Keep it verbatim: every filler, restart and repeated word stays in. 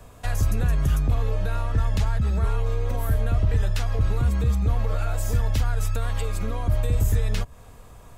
That's nothing. Polo down, I'm riding around, pouring up in a couple blunts. This normal to us, we don't try to stunt. It's north, this and north.